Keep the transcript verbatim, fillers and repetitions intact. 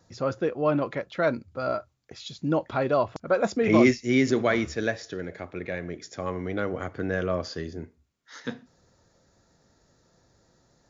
So I think, why not get Trent? But it's just not paid off. But let's move he on. Is, he is away to Leicester in a couple of game weeks' time, and we know what happened there last season.